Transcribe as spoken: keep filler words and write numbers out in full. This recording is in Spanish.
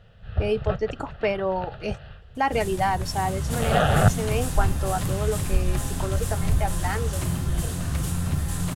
eh, hipotéticos, pero es la realidad, o sea, de esa manera también se ve en cuanto a todo lo que es psicológicamente hablando y